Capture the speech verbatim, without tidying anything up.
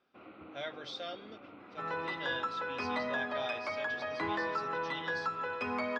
However, some "Philopena" species lack eyes, such as the species of the genus